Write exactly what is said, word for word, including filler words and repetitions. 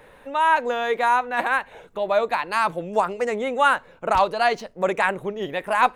มากเลยครับนะฮะก็ไว้โอกาสหน้าผมหวังเป็นอย่างยิ่งว่าเราจะได้บริการคุณอีกนะครับ